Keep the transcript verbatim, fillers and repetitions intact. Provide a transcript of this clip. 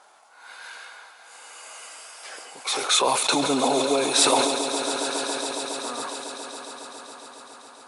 Looks like soft tubing the whole way, so